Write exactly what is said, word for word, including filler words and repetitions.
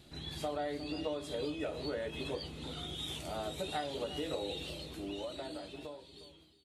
Sau đây chúng tôi sẽ hướng dẫn về kỹ thuật, à, thức ăn và chế độ của trang trại chúng tôi.